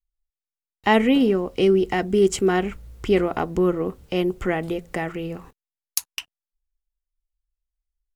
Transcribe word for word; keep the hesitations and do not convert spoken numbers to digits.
Ariyo ewi abich mar piero aboro en pradek gariyo.